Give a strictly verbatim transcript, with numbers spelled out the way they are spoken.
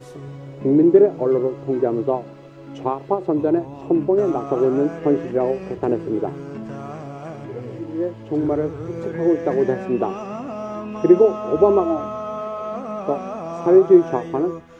국민들의 언론을 통제하면서 좌파 선전의 선봉에 나서고 있는 현실이라고 개탄했습니다. 종말을 예측하고 있다고도 했습니다. 그리고 오바마가 또 사회주의 좌파는